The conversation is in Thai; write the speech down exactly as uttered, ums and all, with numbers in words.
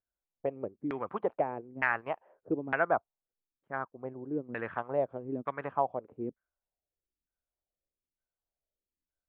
เป็นเหมือนฟิลเหมือนผู้จัดการงานเนี้ยคือประมาณว่าแบบชากูไม่รู้เรื่องเลยเลยครั้งแรกครั้งที่แล้วก็ไม่ได้เข้าคอนเคป